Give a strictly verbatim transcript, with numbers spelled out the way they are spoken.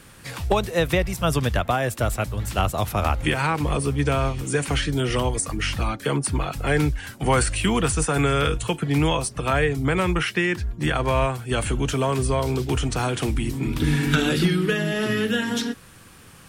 Und äh, wer diesmal so mit dabei ist, das hat uns Lars auch verraten. Wir haben also wieder sehr verschiedene Genres am Start. Wir haben zum einen Voice Q, das ist eine Truppe, die nur aus drei Männern besteht, die aber ja für gute Laune sorgen, eine gute Unterhaltung bieten. Are you ready?